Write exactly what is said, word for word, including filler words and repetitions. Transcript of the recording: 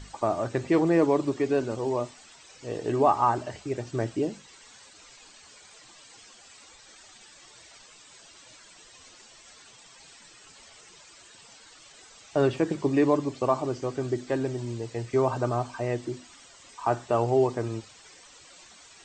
فكان في اغنيه برضو كده اللي هو آه، الوقعه الاخيره، سمعتيها؟ انا مش فاكر كوبليه برضو بصراحه، بس هو كان بيتكلم ان كان في واحده معاه في حياته حتى وهو كان